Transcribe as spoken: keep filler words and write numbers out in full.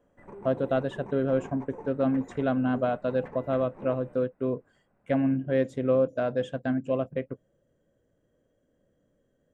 হয়তো তাদের সাথে ওইভাবে সম্পৃক্ত তো আমি ছিলাম না, বা তাদের কথাবার্তা হয়তো একটু কেমন হয়েছিল, তাদের সাথে আমি চলাফেরা একটু